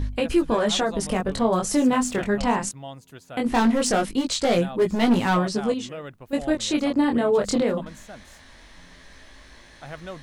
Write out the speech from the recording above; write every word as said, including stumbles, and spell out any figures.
A pupil as sharp as Capitola soon mastered her task, and found herself each day with many hours of leisure, with which she did not know what to do.